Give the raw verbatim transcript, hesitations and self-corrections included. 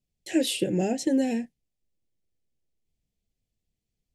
下雪吗？现在